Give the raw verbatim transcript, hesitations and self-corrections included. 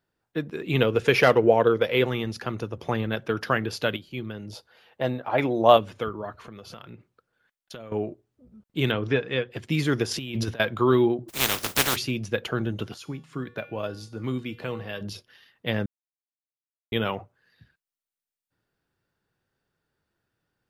you know, the fish out of water, the aliens come to the planet, they're trying to study humans. And I love Third Rock from the Sun. So, you know, the, if these are the seeds that grew, you know, the bitter seeds that turned into the sweet fruit that was the movie Coneheads, and, you know,